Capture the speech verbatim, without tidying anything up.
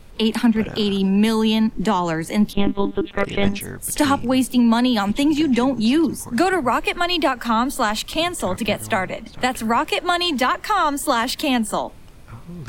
eight hundred eighty million dollars in canceled subscriptions. Stop wasting money on things you don't use. Go to rocketmoney.com slash cancel to get started. That's rocketmoney.com slash cancel.